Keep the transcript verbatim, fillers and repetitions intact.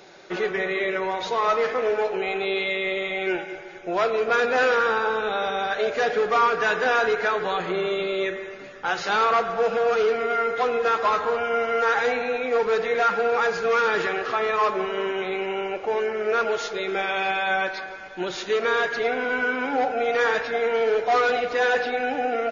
جبريل وصالح المؤمنين والملائكة بعد ذلك ظهير. عسى ربه إن طلقكن أن يبدله أزواجا خيرا منكن مسلمات مسلمات مؤمنات قانتات